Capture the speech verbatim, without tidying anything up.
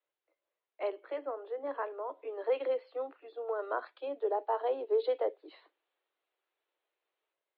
Elle présente généralement une régression plus ou moins marquée de l'appareil végétatif.